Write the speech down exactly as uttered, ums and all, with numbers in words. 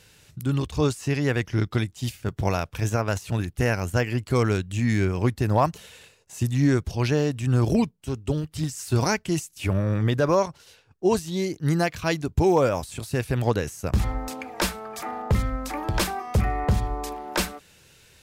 de notre série avec le collectif pour la préservation des terres agricoles du Ruthénois. C'est du projet d'une route dont il sera question. Mais d'abord, Osier Ninac Ride Power sur C F M Rodez.